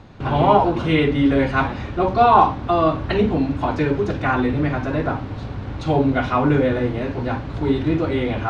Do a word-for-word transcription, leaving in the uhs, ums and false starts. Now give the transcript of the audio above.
อ๋อโอเคดีเลยครับแล้วก็เอ่ออันนี้ผมขอเจอผู้จัดการเลยได้ไหมครับจะได้แบบชมกับเขาเลยอะไรอย่างเงี้ยผมอยากคุยด้วยตัวเองอะครับ